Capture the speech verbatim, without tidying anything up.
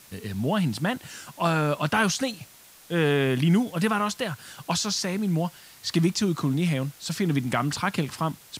øh, mor og hendes mand, og, og der er jo sne øh, lige nu, og det var der også der. Og så sagde min mor, skal vi ikke tage ud i kolonihaven? Så finder vi den gamle trækælk frem,